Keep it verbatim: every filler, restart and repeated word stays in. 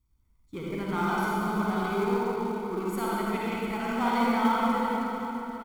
எத்தனை நாளா சொந்தம் பண்ணலையோ ஒரு சாதனை கட்டி திறந்தாலே நான்